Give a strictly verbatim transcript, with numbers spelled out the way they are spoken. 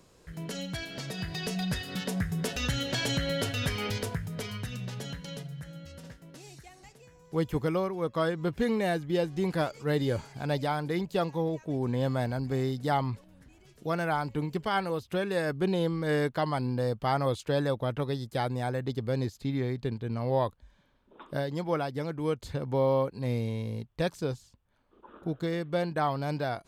we chukalor we ko be ping ne S B S Dinka Radio ana jang den chang ko ku ne man an be jam wana ran tung Japan Australia benim kaman pan Australia kwa to ke chan ya le de ben studio iten ten walk nyibola jang duot bo ne Texas ku ke ben down under